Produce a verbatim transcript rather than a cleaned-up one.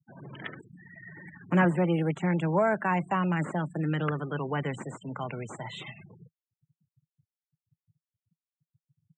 When I was ready to return to work, I found myself in the middle of a little weather system called a recession.